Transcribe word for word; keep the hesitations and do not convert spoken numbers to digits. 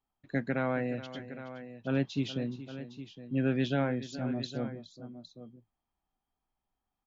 grała jeszcze, ale ciszej, nie dowierzała już sama sobie.